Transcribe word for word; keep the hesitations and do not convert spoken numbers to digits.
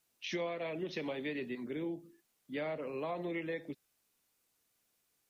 cioara nu se mai vede din grâu, iar lanurile cu